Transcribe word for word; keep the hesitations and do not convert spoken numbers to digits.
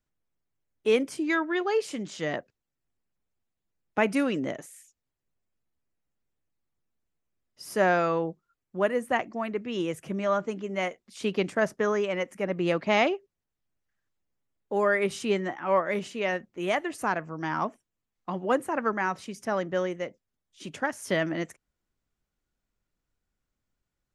into your relationship by doing this. So what is that going to be? Is Camila thinking that she can trust Billy and it's going to be okay? Or is she in the, or is she at the other side of her mouth? On one side of her mouth, she's telling Billy that she trusts him and it's